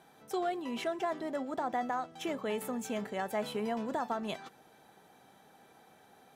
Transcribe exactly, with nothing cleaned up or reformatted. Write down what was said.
作为女生战队的舞蹈担当，这回宋茜可要在学员舞蹈方面